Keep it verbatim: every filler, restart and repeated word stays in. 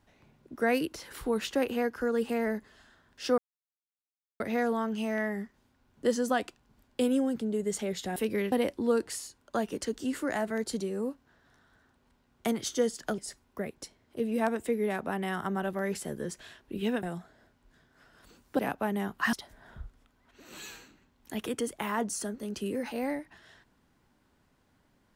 Great for straight hair, curly hair, short hair, long hair. This is like, anyone can do this hairstyle. I figured, but it looks like it took you forever to do. And it's just, a, it's great. If you haven't figured out by now, I might have already said this, but if you haven't but out by now, I, like it just adds something to your hair.